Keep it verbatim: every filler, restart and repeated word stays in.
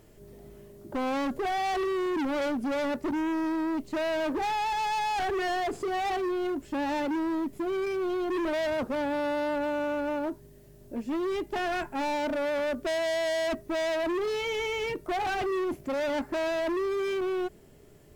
Kozali dzietniczego nasieju pszenicy mnogo, żyta a rodę pełny koni strechami.